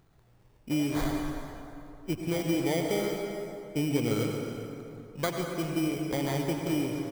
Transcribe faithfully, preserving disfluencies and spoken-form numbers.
is it may be water in general, but it will be an antifreeze